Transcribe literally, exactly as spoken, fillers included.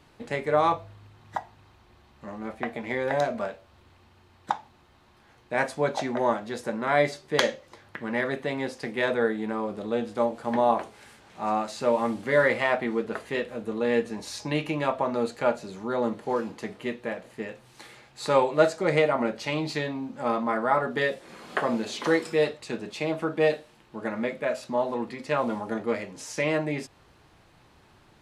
Take it off. I don't know if you can hear that, but that's what you want. Just a nice fit. When everything is together, you know, the lids don't come off. Uh, so I'm very happy with the fit of the lids, and sneaking up on those cuts is real important to get that fit. So let's go ahead. I'm going to change in uh, my router bit from the straight bit to the chamfer bit. We're going to make that small little detail, and then we're going to go ahead and sand these.